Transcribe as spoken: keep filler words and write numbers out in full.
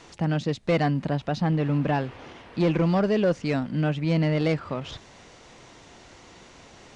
Hasta nos esperan traspasando el umbral, y el rumor del ocio nos viene de lejos.